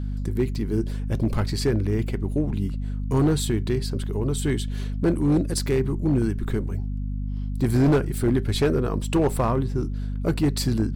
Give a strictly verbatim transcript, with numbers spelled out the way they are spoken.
Det vigtige ved, at den praktiserende læge kan berolige, undersøge det, som skal undersøges, men uden at skabe unødig bekymring. Det vidner ifølge patienterne om stor faglighed og giver tillid